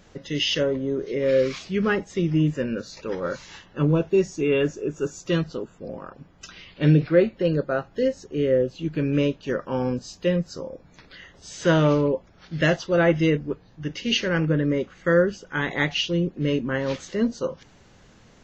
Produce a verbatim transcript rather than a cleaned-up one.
to show you is, you might see these in the store, and what this is, it's a stencil form. And the great thing about this is you can make your own stencil. So that's what I did with the t-shirt I'm going to make first. I actually made my own stencil.